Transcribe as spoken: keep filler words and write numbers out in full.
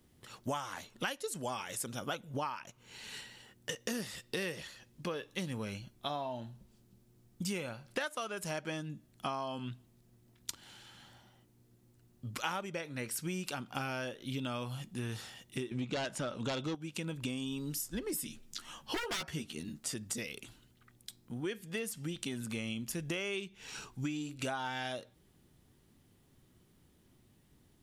Why? Like, just why sometimes. Like, why? Uh, uh, uh. But anyway, um, yeah, that's all that's happened. Um, I'll be back next week. I'm, uh, you know, the it, we got to, we got a good weekend of games. Let me see, who am I picking today? With this weekend's game today, we got